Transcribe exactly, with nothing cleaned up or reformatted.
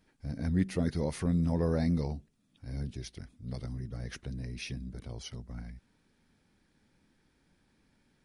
Uh, and we try to offer another angle, uh, just uh, not only by explanation, but also by